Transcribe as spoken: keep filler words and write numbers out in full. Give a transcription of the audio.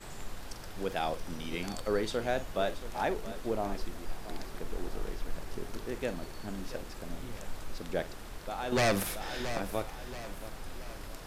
without needing a racer head, but I would honestly be happy if it was a racer head too. But again, like how many said, it's kind of subjective. But I love, I love, I fuck, I love.